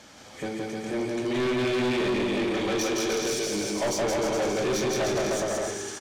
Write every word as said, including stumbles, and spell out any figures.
in, in, in community and relationships, and also for the patients.